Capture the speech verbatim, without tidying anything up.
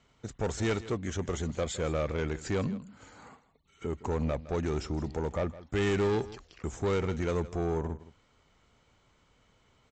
Por cierto, quiso presentarse a la reelección eh, con apoyo de su grupo local, pero fue retirado por